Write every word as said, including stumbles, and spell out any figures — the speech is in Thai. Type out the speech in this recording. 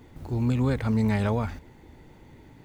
กูไม่รู้จะทำยังไงแล้วว่ะ